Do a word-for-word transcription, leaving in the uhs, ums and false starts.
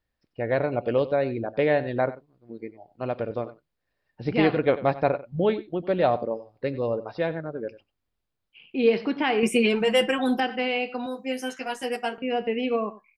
que agarran la pelota y la pegan en el arco, como que no, no la perdonan. Así que yo creo Ya. que va a estar muy, muy peleado, pero tengo demasiadas ganas de verlo. Y escucha, y si en vez de preguntarte cómo piensas que va a ser el partido, te digo